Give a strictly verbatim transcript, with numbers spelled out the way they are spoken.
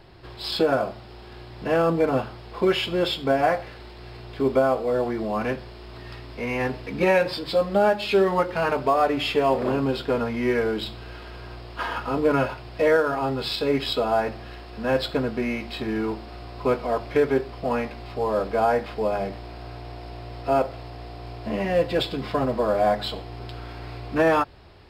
So now I'm going to push this back to about where we want it. And again, since I'm not sure what kind of body shell Lim is going to use, I'm going to err on the safe side, and that's going to be to put our pivot point for our guide flag up eh, just in front of our axle. Now,